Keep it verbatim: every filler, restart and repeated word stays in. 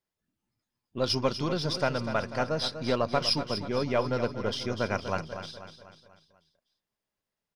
Les obertures estan emmarcades i a la part superior hi ha una decoració de garlandes.